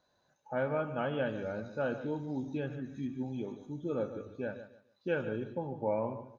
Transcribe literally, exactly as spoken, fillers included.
台湾男演员在多部电视剧中有出色的表现，现为凤凰